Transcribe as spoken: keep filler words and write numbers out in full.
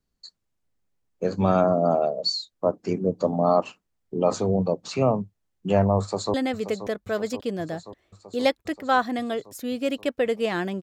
Es más factible tomar la segunda opción. Ya no estás, ob- ചലന വിദഗ്ധർ പ്രവചിക്കുന്നത് electric വാഹനങ്ങൾ സ്വീകരിക്കപ്പെടുകയാണെങ്കിൽ